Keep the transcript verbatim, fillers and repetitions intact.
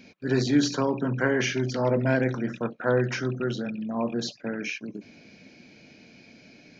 It is used to open parachutes automatically for paratroopers and novice parachutists.